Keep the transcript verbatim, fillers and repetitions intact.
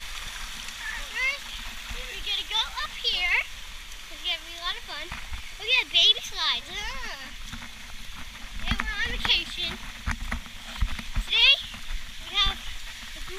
First, we're going to go up here. It's going to be a lot of fun. Look at the baby slides. Uh, and we're on vacation. Today, we have a group